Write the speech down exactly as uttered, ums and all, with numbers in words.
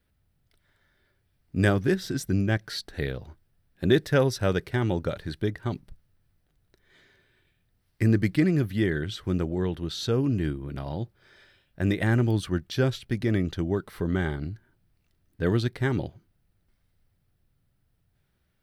Now this is the next tale, and it tells how the camel got his big hump. In the beginning of years, when the world was so new and all, and the animals were just beginning to work for man, there was a camel.